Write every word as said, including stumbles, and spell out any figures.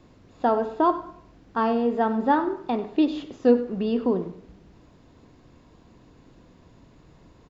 Soursop Air Zam Zam and fish soup Bee Hoon